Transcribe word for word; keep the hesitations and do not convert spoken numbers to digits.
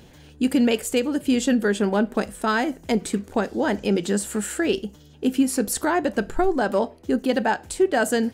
You can make Stable Diffusion version one point five and two point one images for free. If you subscribe at the Pro level, you'll get about two dozen